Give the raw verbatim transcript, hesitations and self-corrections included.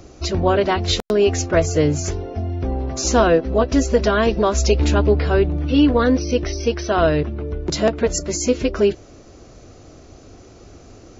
to what it actually expresses. So, what does the diagnostic trouble code P one six six zero interpret specifically